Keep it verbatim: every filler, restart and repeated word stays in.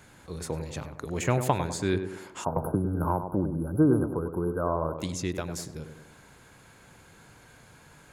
耳熟能详的歌。我希望放的是好听，然后不一样，就有点回归到 D J 当时的